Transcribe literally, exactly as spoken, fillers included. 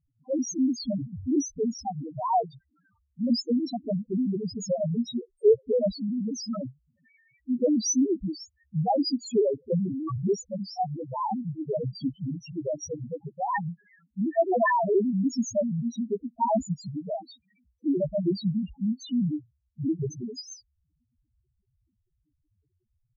a essência de responsabilidade não seja conferida necessariamente pela submissão. Então, simples, vai existir a responsabilidade do tipo de investigação de propriedade, não haverá ele necessariamente identificar essa atividade, que é talvez o sentido do processo.